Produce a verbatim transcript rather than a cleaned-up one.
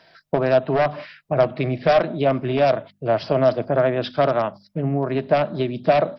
poder actuar para optimizar y ampliar las zonas de carga y descarga en Murrieta y evitar